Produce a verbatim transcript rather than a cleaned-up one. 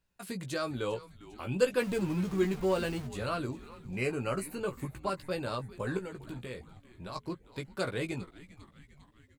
Traffic జామ్లో అందరికంటే ముందుకు వెళ్ళిపోవాలని జనాలు నేను నడుస్తున్న ఫుట్పాత్ పైన బళ్ళు నడుపుతుంటే నాకు తిక్క రేగింది.